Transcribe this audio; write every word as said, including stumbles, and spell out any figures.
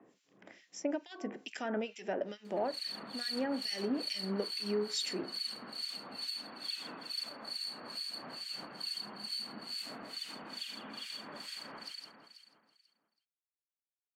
Singapore Economic Development Board, Nanyang Valley and Loke Yew Street.